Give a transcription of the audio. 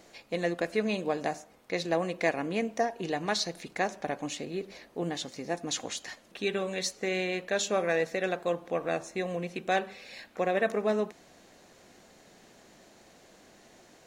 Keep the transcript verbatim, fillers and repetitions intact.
en la educación en igualdad, que es la única herramienta y la más eficaz para conseguir una sociedad más justa. Quiero en este caso agradecer a la Corporación Municipal por haber aprobado